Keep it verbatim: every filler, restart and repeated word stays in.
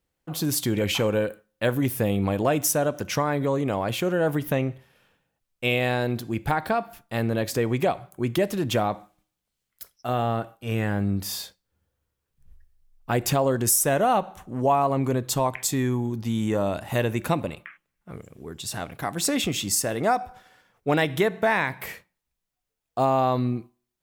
to the studio, I showed her everything, my light setup, the triangle, you know, I showed her everything. And we pack up, and the next day we go. We get to the job, uh, and I tell her to set up while I'm going to talk to the uh, head of the company. I mean, we're just having a conversation. She's setting up. When I get back, um,